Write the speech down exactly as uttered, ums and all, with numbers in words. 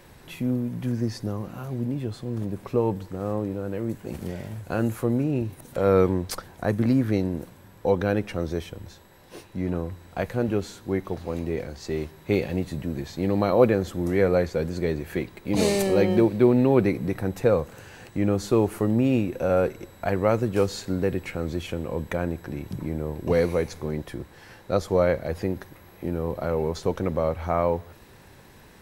to do this now. Ah, we need your songs in the clubs now, you know, and everything. Yeah. And for me, um, I believe in organic transitions. You know, I can't just wake up one day and say, hey, I need to do this. You know, my audience will realize that this guy is a fake. You know, mm. like they'll, they'll know, they, they can tell. You know, so for me, uh, I'd rather just let it transition organically, you know, wherever it's going to. That's why I think, you know, I was talking about how